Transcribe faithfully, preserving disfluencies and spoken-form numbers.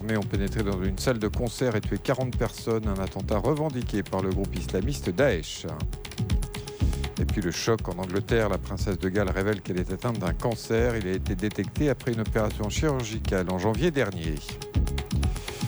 Mais ont pénétré dans une salle de concert et tué quarante personnes, un attentat revendiqué par le groupe islamiste Daesh. Et puis le choc en Angleterre, la princesse de Galles révèle qu'elle est atteinte d'un cancer. Il a été détecté après une opération chirurgicale en janvier dernier.